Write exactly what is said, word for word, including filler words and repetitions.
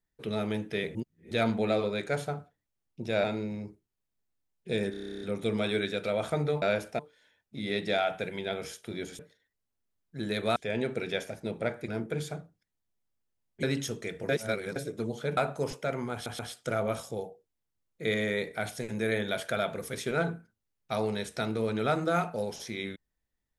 Afortunadamente ya han volado de casa, ya han, eh, los dos mayores ya trabajando, ya está, y ella termina los estudios. Le va este año, pero ya está haciendo práctica en una empresa. Le he dicho que por esta reglas de tu mujer va a costar más, más trabajo eh, ascender en la escala profesional, aún estando en Holanda, o si